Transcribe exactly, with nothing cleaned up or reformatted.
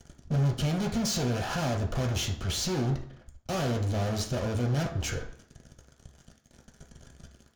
When we came to consider how the party should proceed, I advised the over-mountain trip.